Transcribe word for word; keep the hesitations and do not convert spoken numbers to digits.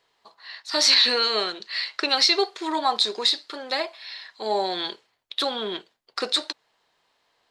사실은 그냥 십오 퍼센트만 주고 싶은데, 어, 좀 그쪽